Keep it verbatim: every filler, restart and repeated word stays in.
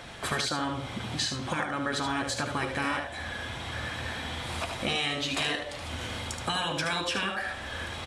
for some, some part numbers on it, stuff like that. And you get a little drill chuck